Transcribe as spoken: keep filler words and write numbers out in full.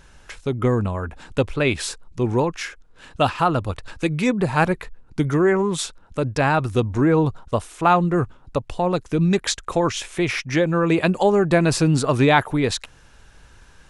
The gurnard, the plaice, the roach, the halibut, the gibbed haddock, the grills, the dab, the brill, the flounder, the pollock, the mixed coarse fish generally, and other denizens of the aqueous